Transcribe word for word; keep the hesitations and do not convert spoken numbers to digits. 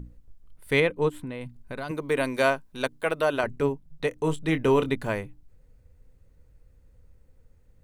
ਫੇਰ ਉਸ ਨੇ ਰੰਗ-ਬਿਰੰਗਾ ਲੱਕੜ ਦਾ ਲਾਟੂ ਤੇ ਉਸ ਦੀ ਡੋਰ ਦਿਖਾਏ.